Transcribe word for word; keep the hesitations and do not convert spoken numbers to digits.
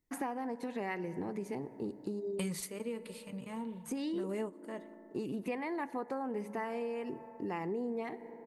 basada en hechos reales, ¿no? Dicen. Y, y ¿En serio? Qué genial. Lo sí, voy a buscar. y, y tienen la foto donde está él, la niña,